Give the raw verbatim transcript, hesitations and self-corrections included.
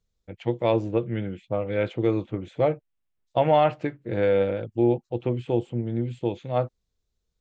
Yani çok az da minibüs var veya çok az otobüs var. Ama artık e, bu otobüs olsun, minibüs olsun,